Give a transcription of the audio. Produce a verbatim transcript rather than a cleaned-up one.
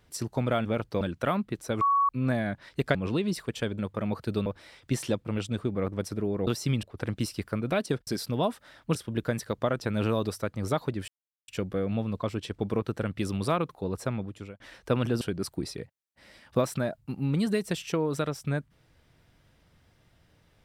цілком реально верто Дональд Трамп, і це вже не яка можливість, хоча він перемогти до після проміжних виборів двадцять другого року. Зовсім інших трампійських кандидатів це існував. Може, республіканська партія не вжила достатніх заходів, щоб, умовно кажучи, побороти трампізм у зародку, але це, мабуть, уже тема для іншої дискусії. Власне, мені здається, що зараз не